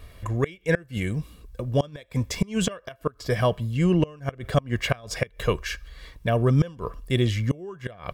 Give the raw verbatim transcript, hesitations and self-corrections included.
Great interview, one that continues our efforts to help you learn how to become your child's head coach. Now remember, it is your job